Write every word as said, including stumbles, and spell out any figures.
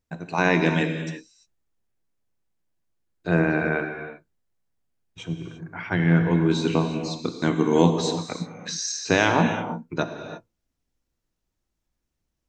هتطلعي جماد. آه عشان حاجة always runs but never walks. الساعة ده.